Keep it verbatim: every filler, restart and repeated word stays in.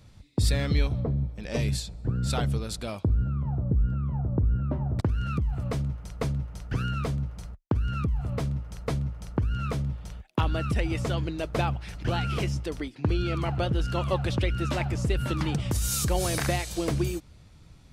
Samuel and Ace. Cypher, let's go. I'ma tell you something about black history. Me and my brothers gon' orchestrate this like a symphony. Going back when we